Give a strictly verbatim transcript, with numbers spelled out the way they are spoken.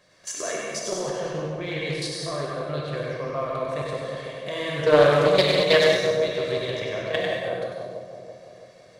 slight distortion, really slight, I'm not sure for now, I don't think so. And uh, vignetting gets a bit of vignetting, okay?